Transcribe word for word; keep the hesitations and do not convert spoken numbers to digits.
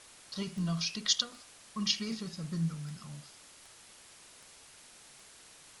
treten noch Stickstoff- und Schwefelverbindungen auf.